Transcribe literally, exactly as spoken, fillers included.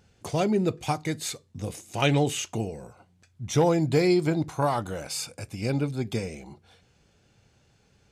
Climbing the Pockets, the final score. Join Dave in progress at the end of the game.